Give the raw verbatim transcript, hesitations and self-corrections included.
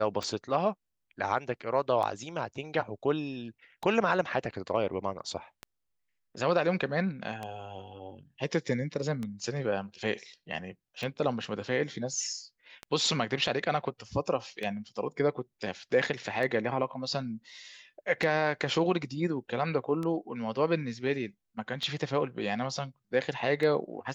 لو بصيت لها، لو عندك اراده وعزيمه هتنجح، وكل كل معالم حياتك هتتغير بمعنى اصح. زود عليهم كمان آه حته ان انت لازم الانسان يبقى متفائل، يعني عشان انت لو مش متفائل في ناس. بص ما اكدبش عليك، انا كنت في فتره في يعني من فترات كده كنت في داخل في حاجه ليها علاقه مثلا ك... كشغل جديد والكلام ده كله، والموضوع بالنسبه لي ما كانش فيه تفاؤل. يعني أنا مثلا كنت داخل حاجه وحاسس